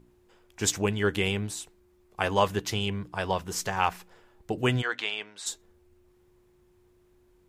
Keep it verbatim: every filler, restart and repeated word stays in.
Just win your games. I love the team. I love the staff. But win your games.